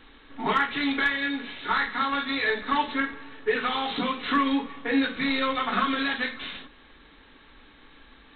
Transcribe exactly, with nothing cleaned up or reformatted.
Marching bands, psychology, and culture is also true in the field of homiletics.